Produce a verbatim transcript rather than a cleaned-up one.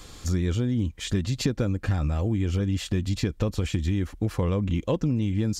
Jeżeli śledzicie ten kanał, jeżeli śledzicie to, co się dzieje w ufologii od mniej więcej